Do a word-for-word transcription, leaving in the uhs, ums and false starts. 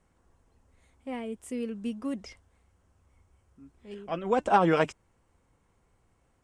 Yeah, it will be good. And what are your